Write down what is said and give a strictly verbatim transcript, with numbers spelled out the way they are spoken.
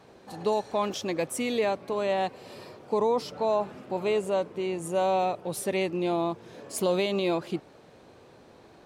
do končnega cilja, to je Koroško povezati z osrednjo Slovenijo.